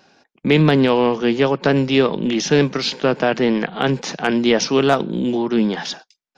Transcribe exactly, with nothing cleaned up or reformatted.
Behin baino gehiagotan dio gizonen prostataren antz handia zuela guruinaz.